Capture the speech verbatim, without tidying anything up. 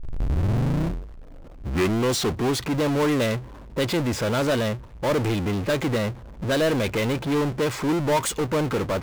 जेन्ना सपोज कितें मोडलें तेचें दिसना जालें ऑर भिलभिलता कितें जाल्यार मॅकॅनीक येवन तें फूल बॉक्स ओपन करपाचो